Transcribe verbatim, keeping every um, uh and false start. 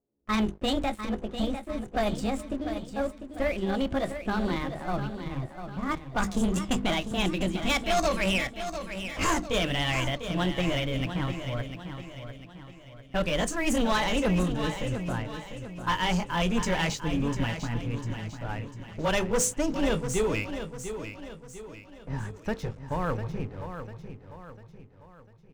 I think that's what the case is, but just to be certain, let me put a stun lab. Oh, yes. God fucking damn it, I can't, because you can't build over here. God damn it, alright, that's one thing that I didn't account for. Okay, that's the reason why I need to move this inside. I, I, I need to actually move my plantation inside. What I was thinking of doing... Yeah, it's such a far away, though.